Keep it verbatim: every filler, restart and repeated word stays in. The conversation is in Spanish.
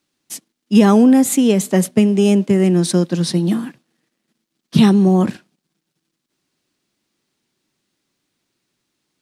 Y aún así estás pendiente de nosotros, Señor. ¡Qué amor!